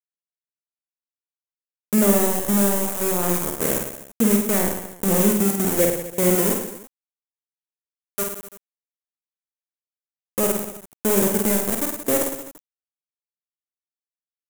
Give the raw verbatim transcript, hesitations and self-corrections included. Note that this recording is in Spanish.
no, no, no, tiene que como difícil ver todo por todo lo que te va a pasar.